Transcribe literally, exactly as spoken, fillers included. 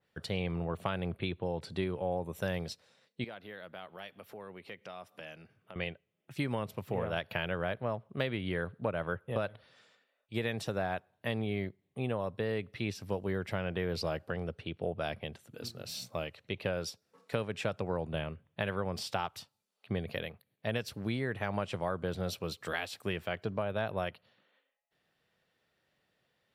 team, and we're finding people to do all the things. You got here about right before we kicked off, Ben. I mean, a few months before yeah. that, kind of, right? Well, maybe a year, whatever. Yeah. But you get into that, and you, you know, a big piece of what we were trying to do is like bring the people back into the business, like because COVID shut the world down and everyone stopped communicating. And it's weird how much of our business was drastically affected by that. Like,